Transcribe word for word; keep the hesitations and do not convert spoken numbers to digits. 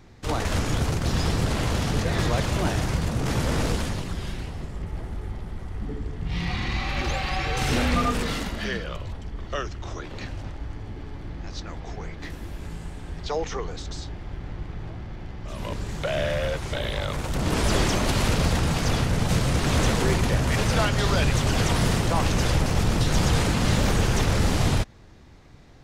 plan. Sounds like a plan. Hail. Earthquake. That's no quake. It's Ultralisks. I'm a bad man. Anytime you're ready. Talk to me.